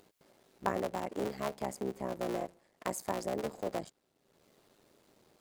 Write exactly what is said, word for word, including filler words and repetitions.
بنابراین هر کس میتواند از فرزند خودش